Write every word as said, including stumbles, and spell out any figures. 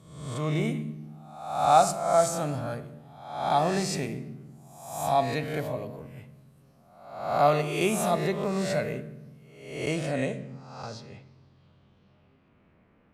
যদি আস পার্সন হয় তাহলে সে সাবজেক্টে ফলো করবে, তাহলে এই সাবজেক্ট অনুসারে এইখানে আসবে।